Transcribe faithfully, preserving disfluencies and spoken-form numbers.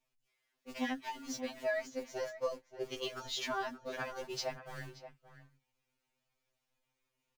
The campaign has been very successful, with the English tribe would only be temporary.